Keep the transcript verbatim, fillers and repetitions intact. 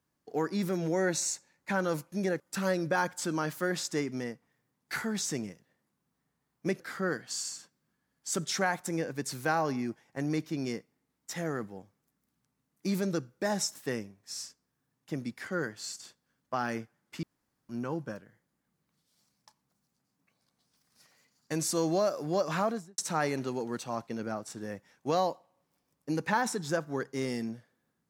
Or even worse, kind of you know, tying back to my first statement, cursing it. Make curse, subtracting it of its value and making it terrible. Even the best things can be cursed by people who know better. And so what, what, how does this tie into what we're talking about today? Well, in the passage that we're in,